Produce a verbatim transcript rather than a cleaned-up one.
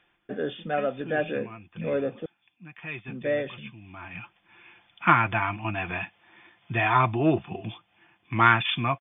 the smell of the desert in order to embarrass him. Ádám a neve, de Ábóvó másnak